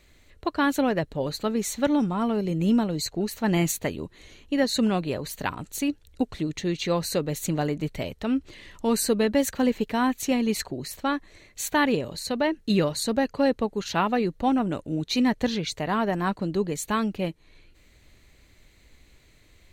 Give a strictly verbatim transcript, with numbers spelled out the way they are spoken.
Pokazalo je da poslovi s vrlo malo ili nimalo iskustva nestaju i da su mnogi Australci, uključujući osobe s invaliditetom, osobe bez kvalifikacija ili iskustva, starije osobe i osobe koje pokušavaju ponovno ući na tržište rada nakon duge stanke,